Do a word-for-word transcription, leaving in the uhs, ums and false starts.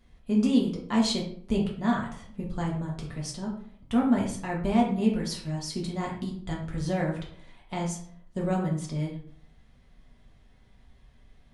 "Indeed, I should think not," replied Monte Cristo. "Dormice are bad neighbors for us who do not eat them preserved, as the Romans did."